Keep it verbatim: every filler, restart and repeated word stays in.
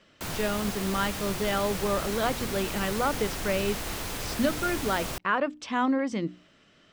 Jones and Michael Dell were allegedly, and I love this phrase, snookered like out-of-towners in